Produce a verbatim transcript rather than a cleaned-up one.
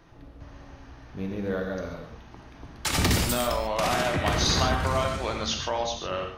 Me neither, I got a... No, I have my sniper rifle and this crossbow.